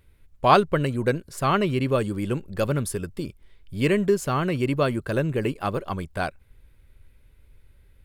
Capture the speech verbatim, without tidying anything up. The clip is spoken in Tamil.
பால் பண்ணையுடன் சாண எரிவாயுவிலும் கவனம் செலுத்தி, இரண்டு சாண எரிவாயு கலன்களை அவர் அமைத்தார்.